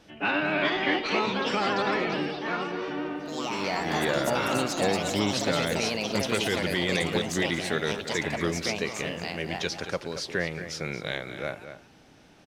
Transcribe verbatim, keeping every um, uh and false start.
Yeah, old blue skies, especially at the beginning, would really sort of take a broomstick and maybe just a couple of strings and and. Uh,